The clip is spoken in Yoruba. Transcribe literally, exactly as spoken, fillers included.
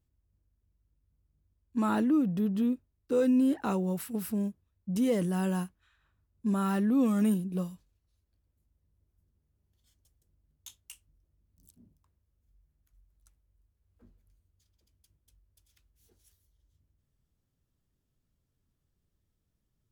màálù dúdú tó ní àwọ̀ funfun díẹ̀ lára. màálù rìn lọ.